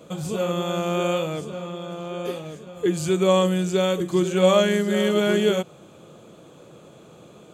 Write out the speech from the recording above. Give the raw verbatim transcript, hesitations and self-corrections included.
ای صدا میزد کجایی میبگه